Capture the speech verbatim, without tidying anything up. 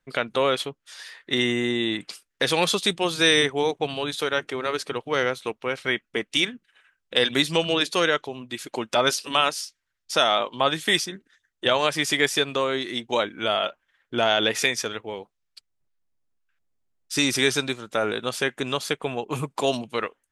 Me encantó eso. Y son esos tipos de juegos con modo historia que una vez que lo juegas, lo puedes repetir el mismo modo historia con dificultades más, o sea, más difícil, y aún así sigue siendo i- igual la, la, la esencia del juego. Sí, sigue siendo disfrutable. No sé, no sé cómo, cómo, pero